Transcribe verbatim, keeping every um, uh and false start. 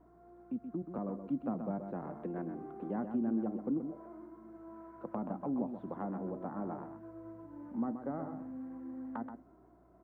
itu kalau kita baca dengan keyakinan yang penuh kepada Allah Subhanahu wa Ta'ala, maka